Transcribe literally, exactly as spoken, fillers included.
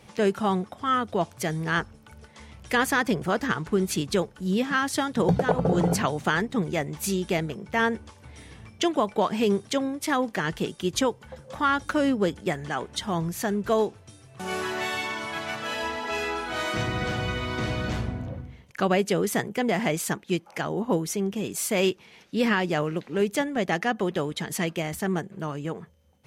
對抗跨國鎮壓。加沙停火談判持續，以哈商討交換囚犯同人質嘅名單。中國國慶中秋假期結束，跨區域人流創新高。各位早晨，今日係十月九號星期四，以下由陸女珍為大家報道詳細嘅新聞內容。